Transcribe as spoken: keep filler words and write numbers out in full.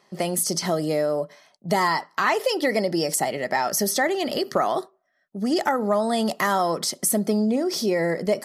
things to tell you that I think you're going to be excited about. So starting in April, we are rolling out something new here that